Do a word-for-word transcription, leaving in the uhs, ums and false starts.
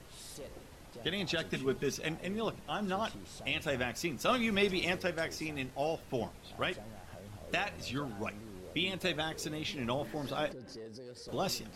Getting injected with this, and, and look, I'm not anti-vaccine. Some of you may be anti-vaccine in all forms, right? That is your right. Be anti-vaccination in all forms. I bless you.